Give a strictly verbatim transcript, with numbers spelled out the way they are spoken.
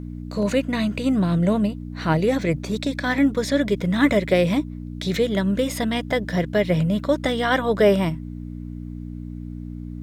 Covid nineteen मामलों में हालिया वृद्धि के कारण बुजुर्ग इतना डर गए हैं कि वे लंबे समय तक घर पर रहने को तैयार हो गए हैं।